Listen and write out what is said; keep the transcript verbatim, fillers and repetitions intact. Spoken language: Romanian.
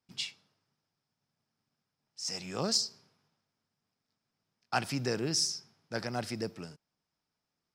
Serios? Ar fi de râs dacă n-ar fi de plâns.